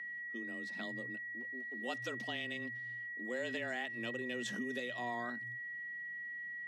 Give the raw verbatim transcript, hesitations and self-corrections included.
Who knows hell the, what they're planning, where they're at, and nobody knows who they are.